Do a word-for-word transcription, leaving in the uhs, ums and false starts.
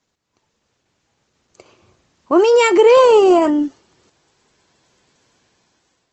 У меня Грен!